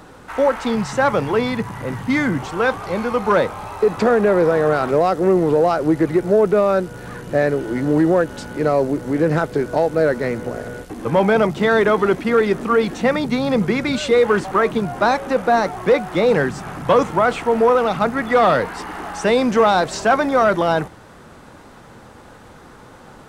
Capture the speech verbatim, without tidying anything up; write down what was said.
fourteen seven lead and huge lift into the break. It turned everything around. The locker room was a lot. We could get more done, and we, we weren't, you know, we, we didn't have to alternate our game plan. The momentum carried over to period three. Timmy Dean and B B Shavers breaking back-to-back big gainers. Both rushed for more than one hundred yards. Same drive, seven-yard line.